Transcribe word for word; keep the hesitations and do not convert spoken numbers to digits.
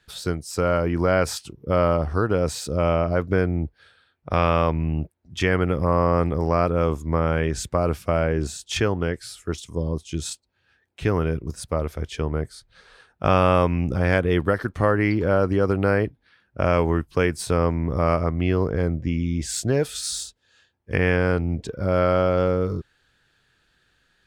Since uh, you last uh, heard us, uh, I've been um, jamming on a lot of my Spotify's chill mix. First of all, it's just killing it with Spotify chill mix. Um, I had a record party uh, the other night uh, where we played some uh, Emil and the Sniffs, and uh,